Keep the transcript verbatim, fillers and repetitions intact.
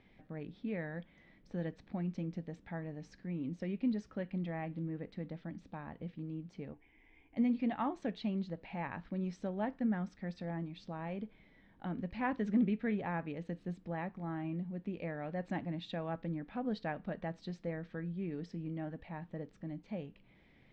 right here so that it's pointing to this part of the screen. So you can just click and drag to move it to a different spot if you need to. And then you can also change the path. When you select the mouse cursor on your slide, um, the path is going to be pretty obvious. It's this black line with the arrow. That's not going to show up in your published output. That's just there for you so you know the path that it's going to take.